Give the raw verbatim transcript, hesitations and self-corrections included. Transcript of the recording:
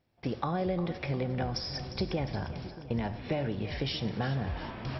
the island of Kalymnos together in a very efficient manner.